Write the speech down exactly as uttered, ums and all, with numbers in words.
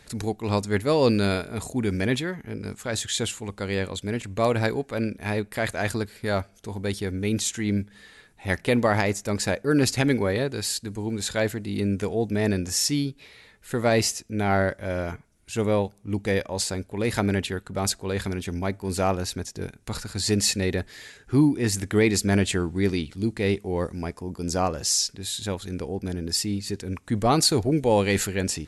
Toen Brockel had, werd wel een, uh, een goede manager. Een uh, vrij succesvolle carrière als manager bouwde hij op. En hij krijgt eigenlijk ja, toch een beetje mainstream herkenbaarheid dankzij Ernest Hemingway. Hè? Dus de beroemde schrijver die in The Old Man and the Sea verwijst naar uh, zowel Luque als zijn collega-manager, Cubaanse collega-manager Mike Gonzalez met de prachtige zinsnede: Who is the greatest manager really, Luque or Michael Gonzalez? Dus zelfs in The Old Man and the Sea zit een Cubaanse honkbalreferentie.